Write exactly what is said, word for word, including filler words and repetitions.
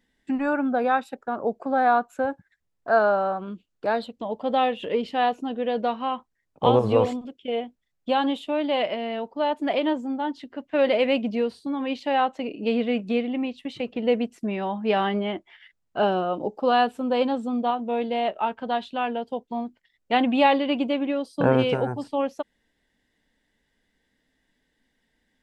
Düşünüyorum da gerçekten okul hayatı em, gerçekten o kadar iş hayatına göre daha O da az zor. yoğundu ki. Yani şöyle e, okul hayatında en azından çıkıp öyle eve gidiyorsun ama iş hayatı geri, gerilimi hiçbir şekilde bitmiyor. Yani ee, okul hayatında en azından böyle arkadaşlarla toplanıp yani bir yerlere gidebiliyorsun. Evet, Ee, okul evet. sonrası